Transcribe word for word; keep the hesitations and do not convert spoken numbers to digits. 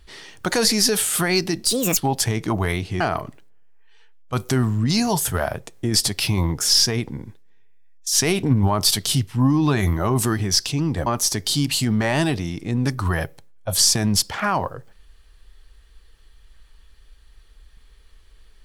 because he's afraid that Jesus will take away his crown. But the real threat is to King Satan. Satan wants to keep ruling over his kingdom, wants to keep humanity in the grip of sin's power.